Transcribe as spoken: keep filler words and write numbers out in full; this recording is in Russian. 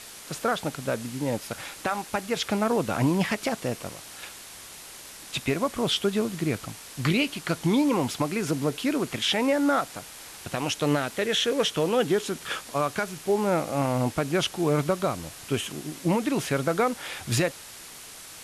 Это страшно, когда объединяются. Там поддержка народа, они не хотят этого. Теперь вопрос, что делать грекам? Греки как минимум смогли заблокировать решение НАТО. Потому что НАТО решило, что оно держит, оказывает полную поддержку Эрдогану. То есть умудрился Эрдоган взять